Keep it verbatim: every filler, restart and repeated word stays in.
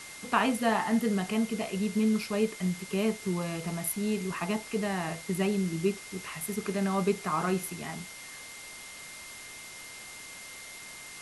كنت عايزة أنزل مكان كده أجيب منه شوية أنتيكات وتماثيل وحاجات كده تزين البيت وتحسسه كده إن هو بيت عرايسي يعني.